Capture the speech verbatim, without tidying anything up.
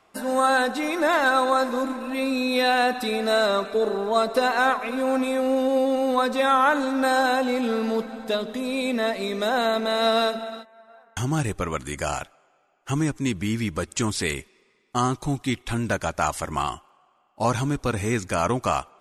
أزواجنا وذرياتنا قرة أعين وجعلنا للمتقين إماما। हमारे परवरदिगार हमें अपनी बीवी बच्चों से आंखों की ठंडक अता फरमा और हमें परहेजगारों का